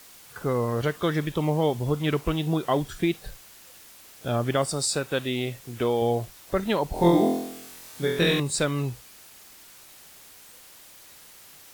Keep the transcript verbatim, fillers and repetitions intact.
řekl, že by to mohlo vhodně doplnit můj outfit. Vydal jsem se tedy do prvního obchodu, ve kterém jsem